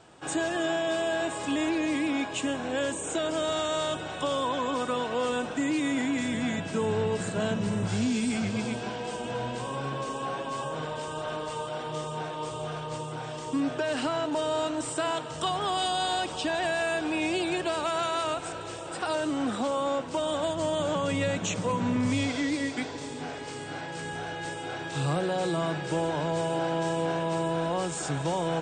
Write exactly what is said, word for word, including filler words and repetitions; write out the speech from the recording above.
طفلی که سقا دید و خندید، به همان سقا که میرفت تنها با یک امید. حالا باز